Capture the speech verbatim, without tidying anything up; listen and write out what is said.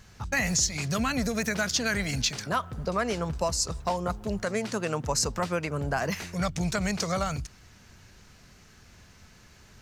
Pensi, domani dovete darci la rivincita. No, domani non posso. Ho un appuntamento che non posso proprio rimandare. Un appuntamento galante.